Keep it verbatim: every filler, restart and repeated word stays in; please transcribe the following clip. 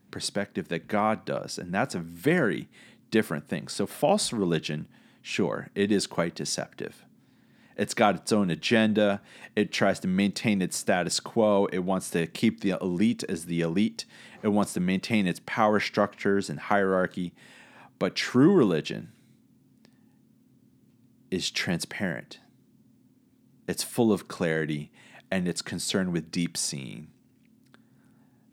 perspective that God does, and that's a very different thing. So false religion, sure, it is quite deceptive. It's got its own agenda. It tries to maintain its status quo. It wants to keep the elite as the elite. It wants to maintain its power structures and hierarchy. But true religion is transparent. It's full of clarity, and it's concerned with deep seeing.